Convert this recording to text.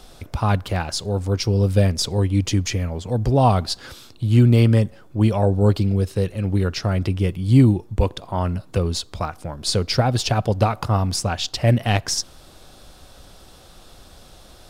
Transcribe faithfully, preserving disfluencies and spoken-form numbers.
like podcasts or virtual events or YouTube channels or blogs. You name it, we are working with it, and we are trying to get you booked on those platforms. So travis chappell dot com slash ten X